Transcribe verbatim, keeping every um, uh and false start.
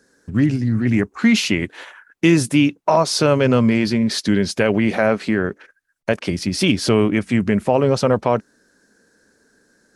really, really appreciate is the awesome and amazing students that we have here at K C C. So if you've been following us on our podcast,